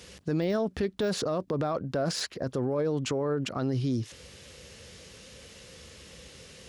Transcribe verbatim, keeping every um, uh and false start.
The mail picked us up about dusk at the Royal George on the Heath.